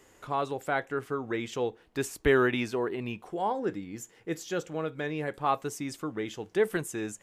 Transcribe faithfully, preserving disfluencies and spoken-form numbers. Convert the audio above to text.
causal factor for racial disparities or inequalities. It's just one of many hypotheses for racial differences